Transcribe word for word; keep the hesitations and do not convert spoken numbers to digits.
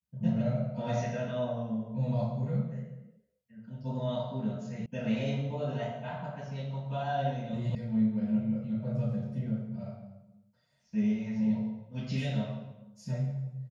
Ajá. Como ese Ah, tono como más oscuro. de- un poco más oscuro. Sí. Te reías un poco de las estafas que hacía el compadre, de Sí, los... es muy bueno, lo- los cuentos del tío. Ah, Sí, sí. como, Muy chileno. sí.